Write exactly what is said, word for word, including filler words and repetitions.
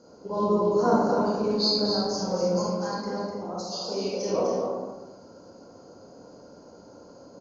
ugomba guhabwa amahirwe ungana ku murimo kandi no ku masoko y'ibyo bakora.